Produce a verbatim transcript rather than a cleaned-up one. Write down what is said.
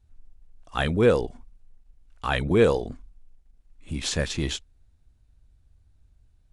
I will. I will. He set his